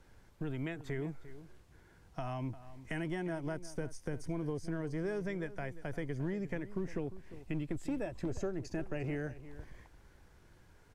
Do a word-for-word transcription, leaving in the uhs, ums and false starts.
really meant to. Um, and again, uh, that's, that's, that's one of those scenarios. The other thing that I, I think is really kind of crucial, and you can see that to a certain extent right here,